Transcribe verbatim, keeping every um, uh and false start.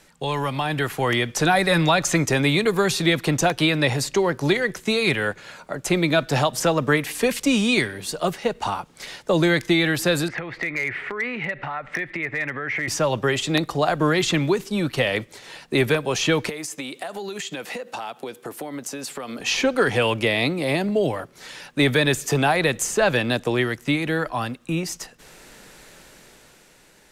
Well, a reminder for you, tonight in Lexington, the University of Kentucky and the historic Lyric Theater are teaming up to help celebrate fifty years of hip-hop. The Lyric Theater says it's hosting a free hip-hop fiftieth anniversary celebration in collaboration with U K. The event will showcase the evolution of hip-hop with performances from Sugar Hill Gang and more. The event is tonight at seven at the Lyric Theater on East